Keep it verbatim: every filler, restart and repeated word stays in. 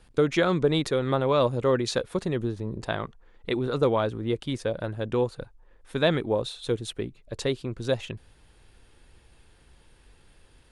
Though Joan, Benito and Manuel had already set foot in a Brazilian town, it was otherwise with Yaquita and her daughter. For them it was, so to speak, a taking possession.